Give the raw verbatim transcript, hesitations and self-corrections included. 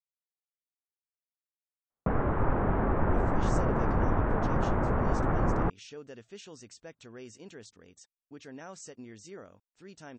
A fresh set of economic projections released Wednesday showed that officials expect to raise interest rates, which are now set near zero, three times